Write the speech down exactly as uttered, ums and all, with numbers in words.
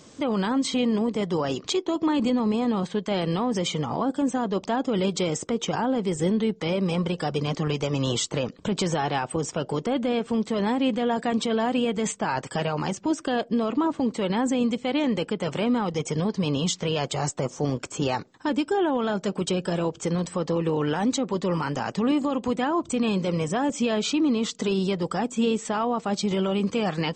de un an și nu de doi, ci tocmai din o mie nouă sute nouăzeci și nouă, când s-a adoptat o lege specială vizându-i pe membrii Cabinetului de Miniștri. Precizarea a fost făcută de funcționarii de la Cancelarie de Stat, care au mai spus că norma funcționează indiferent de câtă vreme au deținut miniștrii această funcție. Adică, la oaltă cu cei care au obținut fotoliul la începutul mandatului, vor putea obține indemnizația și miniștrii Educației sau Afacerilor Interne,